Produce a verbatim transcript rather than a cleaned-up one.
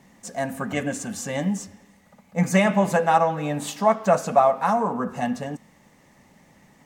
and forgiveness of sins, examples that not only instruct us about our repentance,